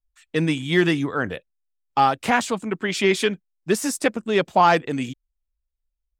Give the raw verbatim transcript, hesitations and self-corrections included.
in the year that you earned it. Uh, cash flow from depreciation, this is typically applied in the